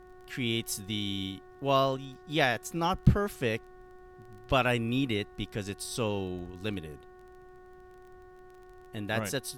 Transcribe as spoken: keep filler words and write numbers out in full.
creates the, well, yeah, it's not perfect, but I need it because it's so limited. And that's right. that's